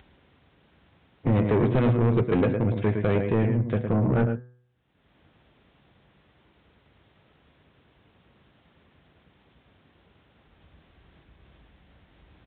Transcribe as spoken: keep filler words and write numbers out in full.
Eh, ¿Te gustan los juegos de peleas como Street Fighter, Mortal Kombat?